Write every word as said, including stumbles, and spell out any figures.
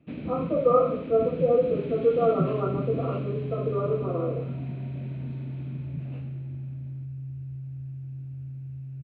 Hasteko, estrategiari pentsatuta dago banaketa administratiboaren arabera.